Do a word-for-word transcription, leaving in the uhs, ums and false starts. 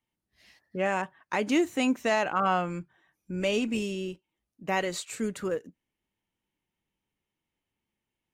Yeah, I do think that, um, maybe that is true to a